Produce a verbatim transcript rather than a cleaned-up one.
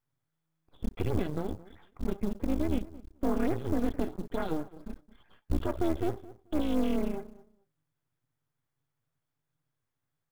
escríbelo, porque escribir por eso debe ser escuchado. Muchas veces, eh,